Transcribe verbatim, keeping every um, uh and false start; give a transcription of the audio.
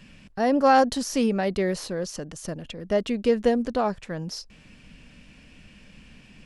"I am glad to see, my dear sir," said the senator, "that you give them the doctrines."